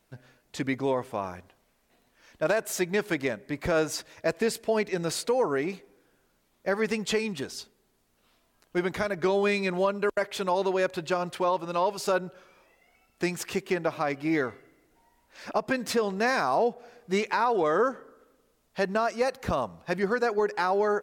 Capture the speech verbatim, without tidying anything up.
to be glorified. Now that's significant because at this point in the story, everything changes. We've been kind of going in one direction all the way up to John twelve, and then all of a sudden, things kick into high gear. Up until now, the hour had not yet come. Have you heard that word hour